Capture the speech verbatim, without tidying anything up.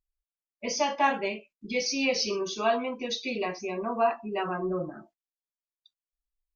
Esa tarde, Jessie es inusualmente hostil hacia Nova y la abandona.